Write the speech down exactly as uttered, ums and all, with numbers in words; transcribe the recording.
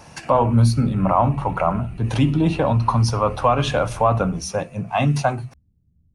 Im Bergbau müssen im Rahmenprogramm betriebliche und konservatorische Erfordernisse in Einklang